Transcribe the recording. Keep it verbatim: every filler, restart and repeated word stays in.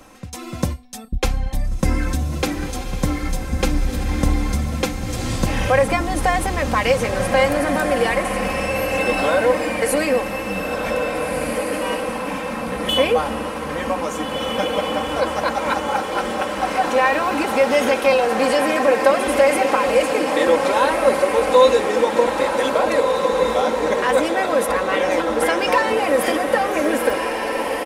Pero es que a mí ustedes se me parecen, ¿ustedes no son familiares? Pero claro. ¿Es su hijo? Es mi ¿Sí? papá, es mi mamacita. Claro, porque es que desde que los vi yo dije, pero todos ustedes se parecen. Pero claro, estamos todos del mismo corte, del barrio. Así me gusta, Mario. Usted me cae bien, usted me todo me gusta.